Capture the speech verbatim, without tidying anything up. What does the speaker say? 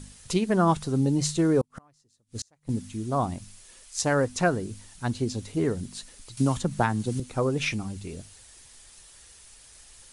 But even after the ministerial crisis of the second of July, Tsereteli and his adherents did not abandon the coalition idea.